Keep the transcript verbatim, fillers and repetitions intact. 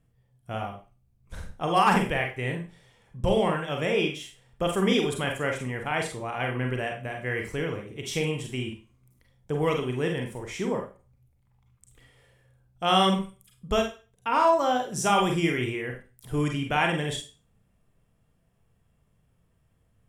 uh, alive back then, born of age. But for me, it was my freshman year of high school. I remember that that very clearly. It changed the the world that we live in for sure. Um, but Al Zawahiri here, who the Biden administration